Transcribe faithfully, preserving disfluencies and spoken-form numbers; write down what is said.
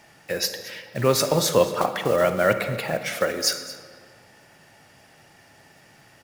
and was also a popular American catchphrase.